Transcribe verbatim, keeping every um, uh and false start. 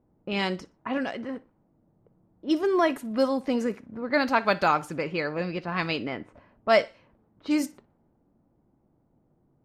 And I don't know, even like little things, like we're going to talk about dogs a bit here when we get to high maintenance, but she's